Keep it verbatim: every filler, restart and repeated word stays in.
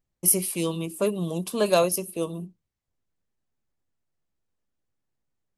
esse filme. Foi muito legal esse filme.